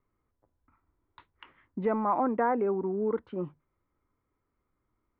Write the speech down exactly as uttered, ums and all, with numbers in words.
Jemma on nda lewru wurti.